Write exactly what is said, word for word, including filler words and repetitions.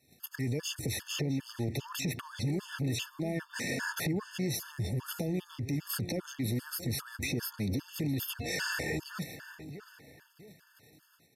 Когда постоянно творчество начинает сегодня выполнять так известной общественной деятельности.